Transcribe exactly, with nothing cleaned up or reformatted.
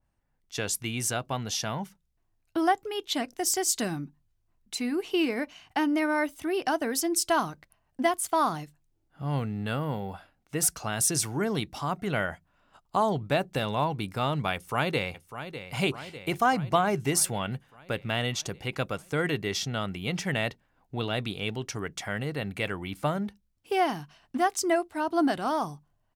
Just these up on the shelf? Let me check the system. Two here, and there are three others in stock. That's five. Oh no, this class is really popular. I'll bet they'll all be gone by Friday. Friday. Hey, Friday, if I Friday, buy this Friday, one, Friday, but manage Friday, to pick up a third edition on the internet, will I be able to return it and get a refund? Yeah, that's no problem at all.